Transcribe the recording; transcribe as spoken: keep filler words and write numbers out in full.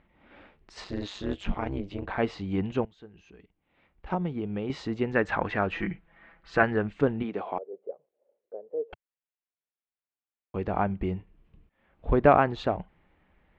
此时船已经开始严重渗水，他们也没时间再吵下去。三人奋力地划着桨，赶在回到岸边。回到岸上，